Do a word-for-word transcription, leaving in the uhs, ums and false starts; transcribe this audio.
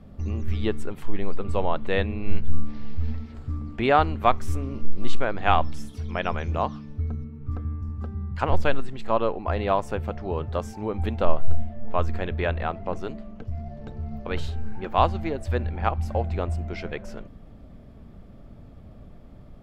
wie jetzt im Frühling und im Sommer. Denn Beeren wachsen nicht mehr im Herbst, meiner Meinung nach. Kann auch sein, dass ich mich gerade um eine Jahreszeit vertue und dass nur im Winter quasi keine Beeren erntbar sind. Aber ich, mir war so wie, als wenn im Herbst auch die ganzen Büsche weg sind.